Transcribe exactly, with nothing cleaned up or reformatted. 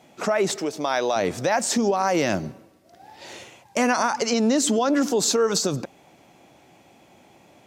Christ with my life. That's who I am. And I, in this wonderful service of